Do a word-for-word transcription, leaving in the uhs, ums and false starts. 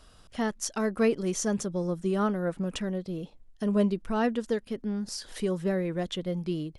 Cats are greatly sensible of the honor of maternity, and when deprived of their kittens, feel very wretched indeed.